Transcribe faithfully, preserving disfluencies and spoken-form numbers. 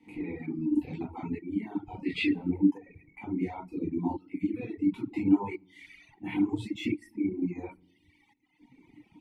che la pandemia ha decisamente cambiato il modo di vivere di tutti noi eh, musicisti. Eh,